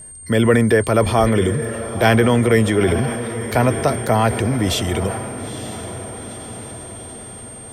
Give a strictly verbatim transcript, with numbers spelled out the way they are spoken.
മെൽബണിൻ്റെ പല ഭാഗങ്ങളിലും ഡാൻഡനോങ് റേഞ്ചുകളിലും കനത്ത കാറ്റും വീശിയിരുന്നു.